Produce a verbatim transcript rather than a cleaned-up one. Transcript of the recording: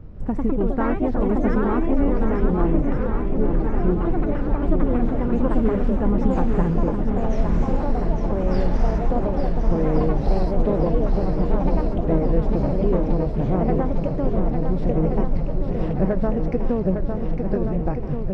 Estas circunstancias, con estas imágenes, es lo que me resulta más impactante. Pues todo, pero esto vacío, todo cerrado, no sé qué impacta. La verdad es que todo, todo me impacta.